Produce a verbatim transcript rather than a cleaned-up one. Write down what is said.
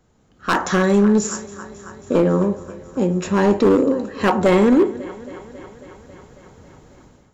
hard times, you know, and try to help them.